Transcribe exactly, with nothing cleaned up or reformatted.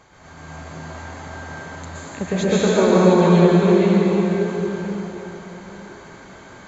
Это что такое?